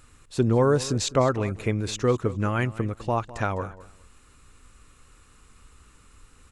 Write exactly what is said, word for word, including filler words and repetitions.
Sonorous and startling came the stroke of nine from the clock tower.